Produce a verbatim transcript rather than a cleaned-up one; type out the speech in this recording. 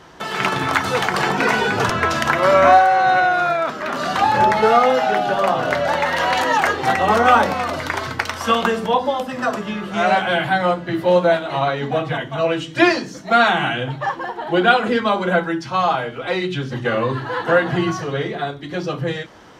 Good job, good job. All right. So there's one more thing that we do here. Uh, uh, hang on, before then I want to acknowledge this man. Without him I would have retired ages ago, very peacefully, and because of him